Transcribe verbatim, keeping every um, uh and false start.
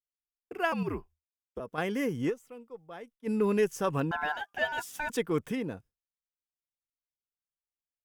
राम्रो! तपाईँले यस रङको बाइक किन्नुहुनेछ भन्ने मैले कहिल्यै सोचेको थिइनँ।